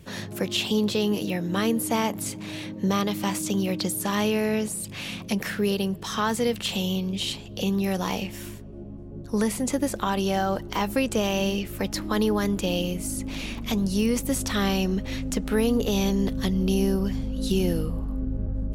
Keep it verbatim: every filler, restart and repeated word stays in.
for changing your mindset, manifesting your desires, and creating positive change in your life. Listen to this audio every day for twenty-one days and use this time to bring in a new you.